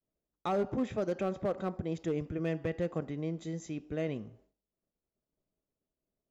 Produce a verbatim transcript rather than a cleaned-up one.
I will push for the transport companies to implement better contingency planning.